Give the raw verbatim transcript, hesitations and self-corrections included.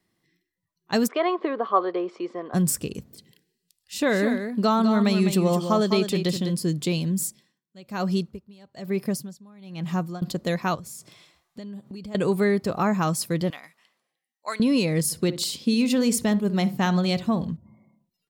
I was getting through the holiday season unscathed. Sure, sure gone, gone were my, were usual, my usual holiday, holiday traditions tradi- with James, like how he'd pick me up every Christmas morning and have lunch at their house. Then we'd head over to our house for dinner. Or New Year's, which he usually spent with my family at home.